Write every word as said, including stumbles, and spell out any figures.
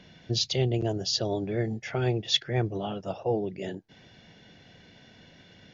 and standing on the cylinder and trying to scramble out of the hole again.